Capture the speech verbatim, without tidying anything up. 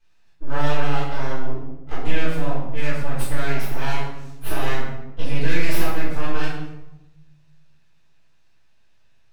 What a, um, a beautiful, beautiful experience to have. So if you do get something from it,